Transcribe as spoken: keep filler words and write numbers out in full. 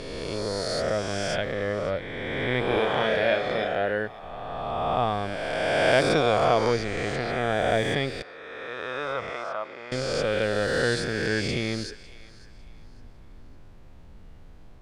Um, back to the Cowboys and Patriots. I think so. There are teams.